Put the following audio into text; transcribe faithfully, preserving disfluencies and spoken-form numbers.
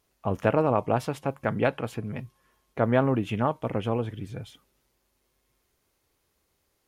El terra de la plaça ha estat canviat recentment, canviant l'original per rajoles grises.